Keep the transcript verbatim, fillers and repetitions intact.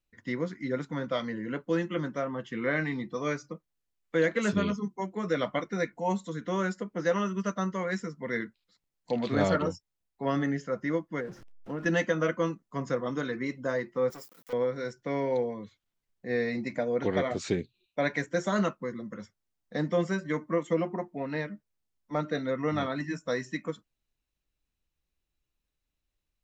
directivos, y yo les comentaba, mire, yo le puedo implementar Machine Learning y todo esto, pero ya que les sí. hablas un poco de la parte de costos y todo esto, pues ya no les gusta tanto a veces, porque como tú claro. dices, como administrativo, pues uno tiene que andar con, conservando el EBITDA y todos estos, todos estos eh, indicadores Correcto, para, sí. para que esté sana pues la empresa. Entonces yo pro, suelo proponer mantenerlo en análisis estadísticos